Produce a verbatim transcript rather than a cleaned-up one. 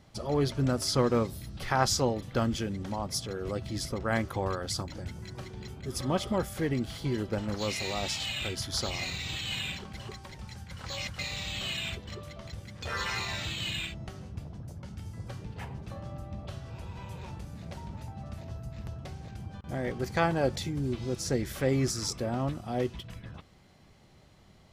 It's always been that sort of castle dungeon monster, like he's the Rancor or something. It's much more fitting here than it was the last place you saw him. Alright, with kind of two, let's say, phases down, I